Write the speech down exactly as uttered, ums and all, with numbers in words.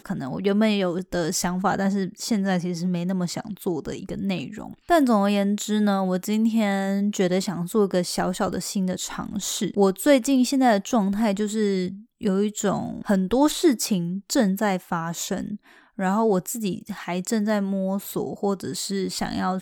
可能我原本有的想法，但是现在其实没那么想做的一个内容。但总而言之呢，我今天觉得想做一个小小的新的尝试。我最近现在的状态就是有一种很多事情正在发生，然后我自己还正在摸索，或者是想要